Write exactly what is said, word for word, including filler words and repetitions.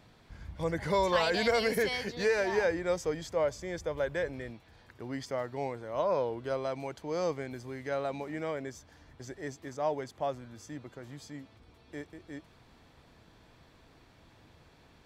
on the goal line, you know what I mean? Yeah, yeah, yeah, you know, so you start seeing stuff like that, and then the week start going, it's like, oh, we got a lot more twelve in this week, we got a lot more, you know, and it's it's, it's, it's always positive to see because you see it, it, it